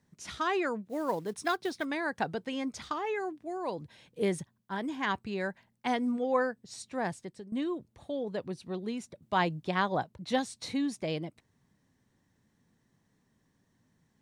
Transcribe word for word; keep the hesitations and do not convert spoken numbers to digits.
entire world, it's not just America, but the entire world is unhappier and more stressed. It's a new poll that was released by Gallup just Tuesday, and it